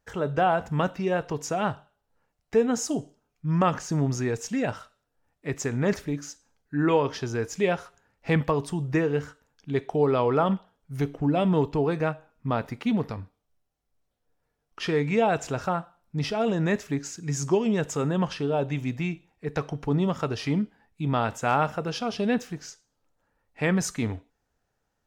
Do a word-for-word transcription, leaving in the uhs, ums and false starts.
צריך לדעת מה תהיה התוצאה. תנסו, מקסימום זה יצליח. אצל נטפליקס, לא רק שזה יצליח, הם פרצו דרך לכל העולם, וכולם מאותו רגע מעתיקים אותם. כשהגיעה ההצלחה, נשאר לנטפליקס לסגור עם יצרני מכשירי ה-די וי די את הקופונים החדשים עם ההצעה החדשה של נטפליקס. הם הסכימו.